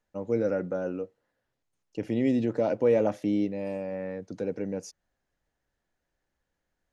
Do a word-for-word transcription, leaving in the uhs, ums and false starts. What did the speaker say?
No, quello era il bello. Che finivi di giocare, poi alla fine tutte le premiazioni.